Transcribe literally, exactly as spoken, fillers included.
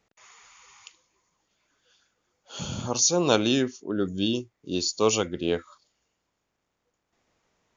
Арсен Алиев: у любви есть тоже грех.